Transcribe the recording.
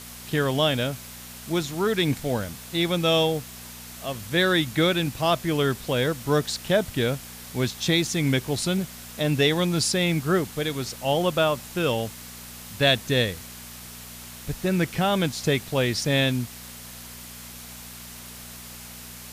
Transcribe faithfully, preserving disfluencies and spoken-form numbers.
Carolina was rooting for him, even though a very good and popular player, Brooks Koepka, was chasing Mickelson, and they were in the same group. But it was all about Phil that day. But then the comments take place, and